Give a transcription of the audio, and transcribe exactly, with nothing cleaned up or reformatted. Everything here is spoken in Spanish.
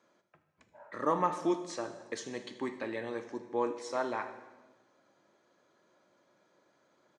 Roma Futsal es un equipo italiano de fútbol sala.